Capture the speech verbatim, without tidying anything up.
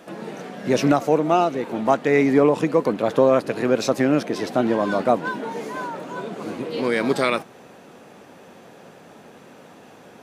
Y es una forma de combate ideológico contra todas las tergiversaciones que se están llevando a cabo. Muy bien, muchas gracias.